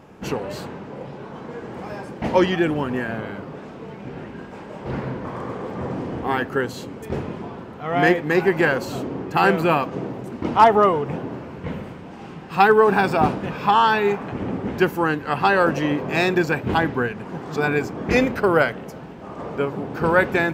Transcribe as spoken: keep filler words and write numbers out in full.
Oh, you did one, yeah. All right, Chris. All right. Make, make a guess. Time's yeah. up. High Road. High Road has a high different, a high R G and is a hybrid, so that is incorrect. The correct answer